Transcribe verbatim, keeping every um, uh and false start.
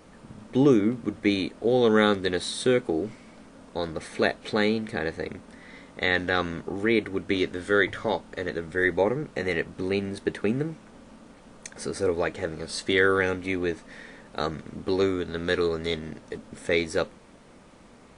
blue would be all around in a circle on the flat plane kind of thing, and um, red would be at the very top and at the very bottom, and then it blends between them. So it's sort of like having a sphere around you with um, blue in the middle, and then it fades up